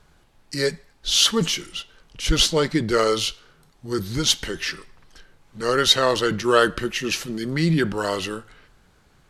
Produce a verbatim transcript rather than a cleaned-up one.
it switches, just like it does with this picture. Notice how as I drag pictures from the media browser,